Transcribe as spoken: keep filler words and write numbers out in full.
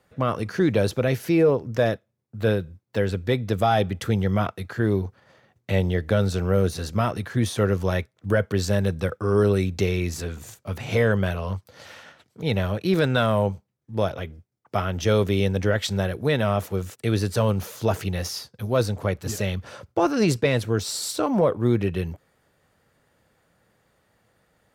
Motley Crue does, but I feel that the there's a big divide between your Motley Crue and your Guns N' Roses. Motley Crue sort of like represented the early days of of hair metal, you know, even though what like Bon Jovi and the direction that it went off with, it was its own fluffiness. It wasn't quite the yeah. same. Both of these bands were somewhat rooted in